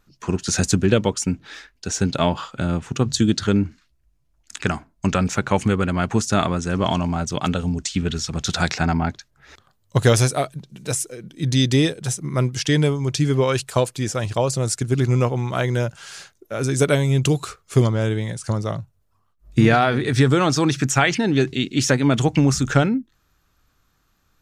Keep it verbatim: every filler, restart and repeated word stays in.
Produkt, das heißt so Bilderboxen. Das sind auch äh, Fotoabzüge drin. Genau. Und dann verkaufen wir bei der MyPoster aber selber auch nochmal so andere Motive. Das ist aber total kleiner Markt. Okay, was heißt, das, die Idee, dass man bestehende Motive bei euch kauft, die ist eigentlich raus, sondern es geht wirklich nur noch um eigene, also ihr seid eigentlich eine Druckfirma mehr oder weniger, jetzt kann man sagen. Ja, wir würden uns so nicht bezeichnen. Wir, ich sage immer, drucken musst du können.